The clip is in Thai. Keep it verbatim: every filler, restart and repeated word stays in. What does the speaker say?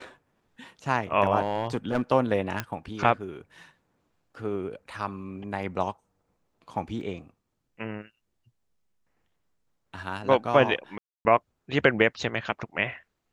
ใช่ อ๋อ แต่ว่าจุดเริ่มต้นเลยนะของพี่ครัก็บ คือ คือทำในบล็อกของพี่เองอืมอ่ะฮะ ก็แล้วก็ ไปบล็อกที่เป็นเว็บใช่ไหมครับถูกไหม